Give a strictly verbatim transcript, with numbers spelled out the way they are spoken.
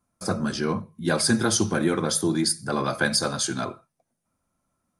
Estat Major i el Centre Superior d'Estudis de la Defensa Nacional.